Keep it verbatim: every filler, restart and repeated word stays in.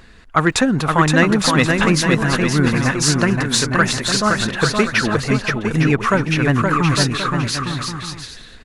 I returned to find Nathan Smith pacing about the room in that state of suppressed excitement habitual with him in the approach of any crisis.